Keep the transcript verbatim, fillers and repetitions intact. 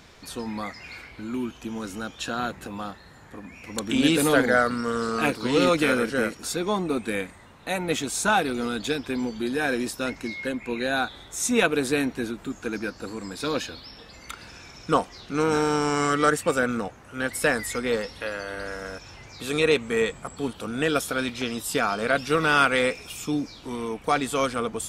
Insomma, l'ultimo è Snapchat, ma pro probabilmente Instagram, non... Ecco, volevo chiederti, certo. secondo te è necessario che un agente immobiliare, visto anche il tempo che ha, sia presente su tutte le piattaforme social? No, no la risposta è no, nel senso che eh, bisognerebbe appunto nella strategia iniziale ragionare su uh, quali social possono